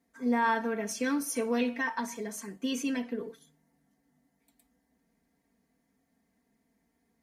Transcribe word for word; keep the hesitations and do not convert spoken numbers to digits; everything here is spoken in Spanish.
La adoración se vuelca hacia la Santísima Cruz.